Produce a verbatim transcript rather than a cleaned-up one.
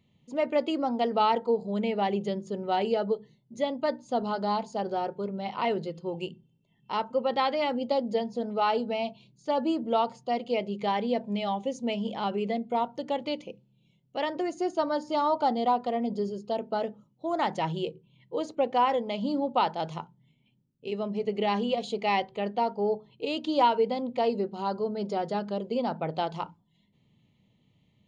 इसमें प्रति मंगलवार को होने वाली जन सुनवाई अब जनपद सभागार सरदारपुर में आयोजित होगी। आपको बता दें, अभी तक जन सुनवाई में सभी ब्लॉक स्तर के अधिकारी अपने ऑफिस में ही आवेदन प्राप्त करते थे, परंतु इससे समस्याओं का निराकरण जिस स्तर पर होना चाहिए उस प्रकार नहीं हो पाता था एवं हितग्राही या शिकायतकर्ता को एक ही आवेदन कई विभागों में जा जाकर देना पड़ता था।